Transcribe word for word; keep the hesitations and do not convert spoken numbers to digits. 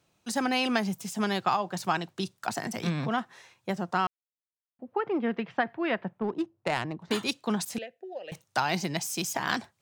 semmoinen ilmeisesti semmoinen, joka aukesi vaan niin pikkasen se ikkuna. Mm. Ja tota, kuitenkin jotenkin sai pujotettua itseään niin siitä ikkunasta silleen puolittain sinne sisään.